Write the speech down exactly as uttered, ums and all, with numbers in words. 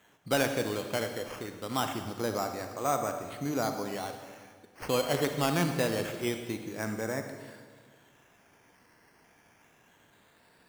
belekerül a kerekesszékbe, másiknak levágják a lábát és műlábon jár. Szóval ezek már nem teljes értékű emberek.